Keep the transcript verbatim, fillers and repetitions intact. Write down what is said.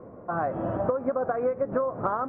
है। तो ये बताइए कि जो आम